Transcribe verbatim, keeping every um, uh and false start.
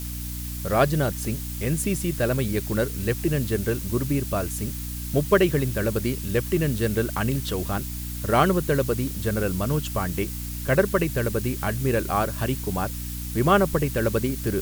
Rajnath Singh, NCC தலைமை இயக்குநர் lieutenant general Gurbir பால் சிங், முப்படைகளின் தளபதி லெப்டினன்ட் ஜெனரல் அனில் சௌஹான், ராணுவ தளபதி ஜெனரல் மனோஜ் பாண்டே, கடற்படை தளபதி அட்மிரல் ஆர் ஹரிகுமார், விமானப்படை தளபதி திரு